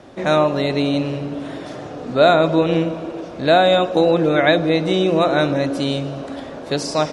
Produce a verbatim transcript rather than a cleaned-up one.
حاضرين. باب لا يقول عبدي وأمتي في الصحيح.